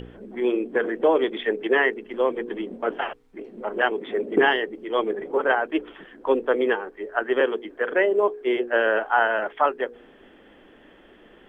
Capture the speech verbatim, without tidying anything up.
di un territorio di centinaia di chilometri quadrati, parliamo di centinaia di chilometri quadrati contaminati a livello di terreno e eh, a falde